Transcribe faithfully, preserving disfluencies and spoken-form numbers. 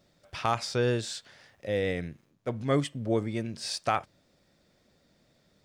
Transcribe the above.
Passes, um, the most worrying stat